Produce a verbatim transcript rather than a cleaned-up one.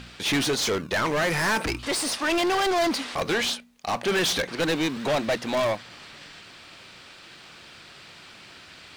Massachusetts are downright happy. This is spring in New England. Others, optimistic. It's going to be gone by tomorrow.